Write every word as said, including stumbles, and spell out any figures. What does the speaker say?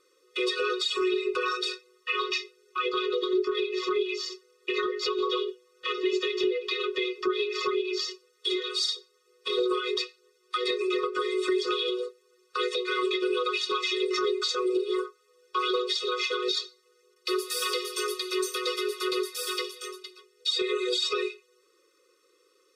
It hurts really bad, but I got a little brain freeze. It hurts a little. At least I didn't get a big brain freeze. Yes, you're right. I didn't get a brain freeze at all. I think I'll get another slushie and drink some more. I love slushies. Seriously?